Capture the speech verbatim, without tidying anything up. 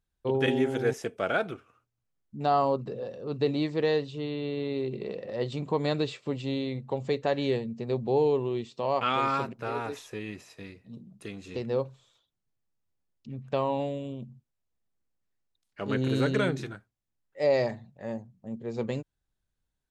O delivery é O... separado? Não, o, de- o delivery é de, é de encomendas tipo de confeitaria, entendeu? Bolos, tortas, Ah, tá, sobremesas, sei, sei. Entendi. entendeu? Então, É uma empresa grande, e né? é, é uma empresa bem.